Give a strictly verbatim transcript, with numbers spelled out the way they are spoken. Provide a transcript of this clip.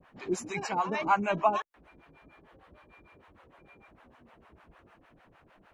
Istek çaldım anne bak.